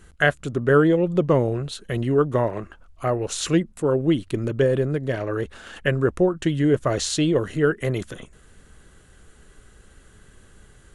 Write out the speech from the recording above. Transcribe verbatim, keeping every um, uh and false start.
After the burial of the bones, and you are gone, I will sleep for a week in the bed in the gallery, and report to you if I see or hear anything.